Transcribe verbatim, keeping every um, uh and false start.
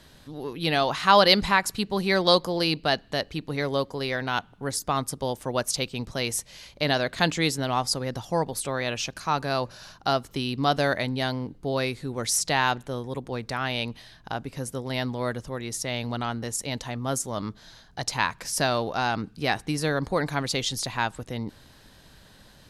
you know, how it impacts people here locally, but that people here locally are not responsible for what's taking place in other countries. And then also we had the horrible story out of Chicago of the mother and young boy who were stabbed, the little boy dying uh, because the landlord, authority is saying, went on this anti-Muslim attack. So, um, yeah, these are important conversations to have within